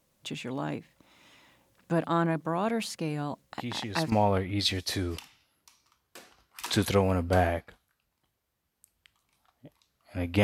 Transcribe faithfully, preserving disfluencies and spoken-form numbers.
which is your life. But on a broader scale, Kishi is I've, smaller, easier to to throw in a bag. And again,